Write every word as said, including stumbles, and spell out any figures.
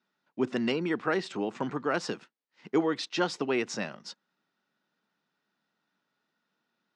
with the Name Your Price tool from Progressive. It works just the way it sounds.